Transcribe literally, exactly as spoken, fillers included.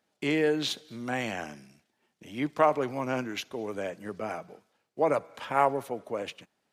is man? Now, you probably want to underscore that in your Bible. What a powerful question.